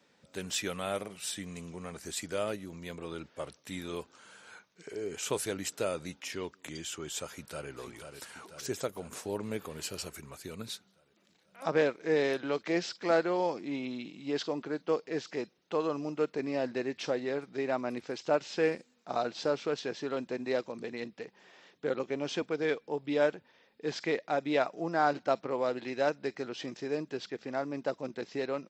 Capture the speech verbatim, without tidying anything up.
tensionar sin ninguna necesidad, y un miembro del Partido eh, Socialista ha dicho que eso es agitar el odio. ¿Usted está conforme con esas afirmaciones? A ver, eh, lo que es claro y, y es concreto es que todo el mundo tenía el derecho ayer de ir a manifestarse a Alsasua si así lo entendía conveniente. Pero lo que no se puede obviar es que había una alta probabilidad de que los incidentes que finalmente acontecieron